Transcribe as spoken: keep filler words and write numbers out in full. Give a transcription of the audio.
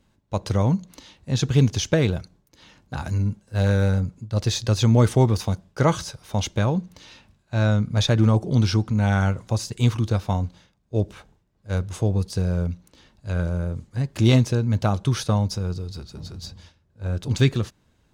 patroon en ze beginnen te spelen. Nou, en, uh, dat, is, dat is een mooi voorbeeld van kracht van spel. Uh, maar zij doen ook onderzoek naar wat is de invloed daarvan op uh, bijvoorbeeld uh, uh, cliënten, mentale toestand, uh, het, het, het, het, het ontwikkelen